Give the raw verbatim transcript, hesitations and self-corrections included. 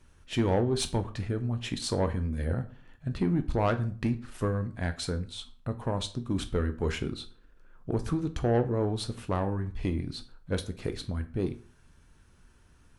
She always spoke to him when she saw him there, and he replied in deep, firm accents across the gooseberry bushes, or through the tall rows of flowering peas, as the case might be.